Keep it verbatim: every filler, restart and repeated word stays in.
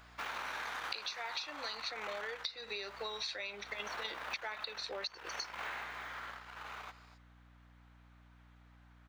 A traction link from motor to vehicle frame transmit tractive forces.